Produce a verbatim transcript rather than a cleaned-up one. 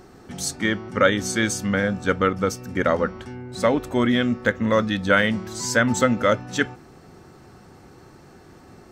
Chips के prices में जबरदस्त गिरावट। South Korean technology giant Samsung का चिप